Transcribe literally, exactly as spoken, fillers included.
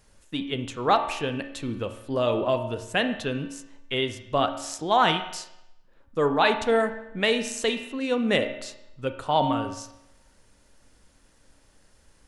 The interruption to the flow of the sentence is but slight. The writer may safely omit the commas.